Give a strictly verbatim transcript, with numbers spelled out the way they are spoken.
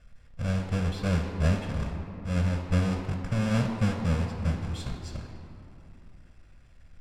I dare say, naturally, there have been to come out in those hundreds of sight.